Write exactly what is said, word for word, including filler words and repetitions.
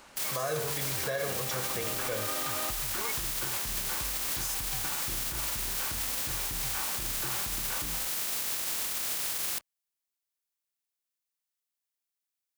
Mal, wo wir die Kleidung unterbringen können.